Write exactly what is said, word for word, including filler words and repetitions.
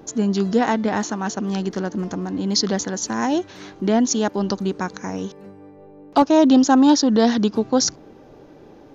dan juga ada asam-asamnya gitu loh teman-teman. Ini sudah selesai dan siap untuk dipakai. Oke, dimsumnya sudah dikukus